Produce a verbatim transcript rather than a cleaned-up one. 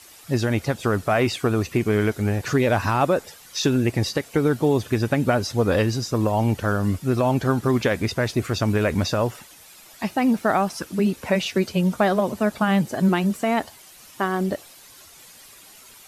Is there any tips or advice for those people who are looking to create a habit so that they can stick to their goals? Because I think that's what it is. It's the long-term, the long-term project, especially for somebody like myself. I think for us, we push routine quite a lot with our clients and mindset. And